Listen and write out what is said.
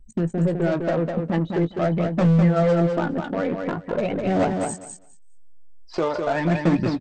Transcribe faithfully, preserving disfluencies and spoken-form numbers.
This is a drug that would potentially target a neuroinflammatory pathway in A L S. So I understand this